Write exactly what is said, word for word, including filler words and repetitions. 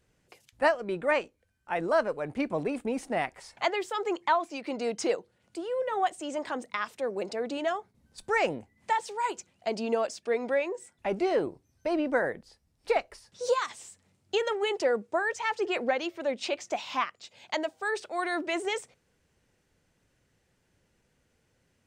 That would be great. I love it when people leave me snacks. And there's something else you can do too. Do you know what season comes after winter, Dino? Spring. That's right. And do you know what spring brings? I do. Baby birds. Chicks. Yes. In the winter, birds have to get ready for their chicks to hatch. And the first order of business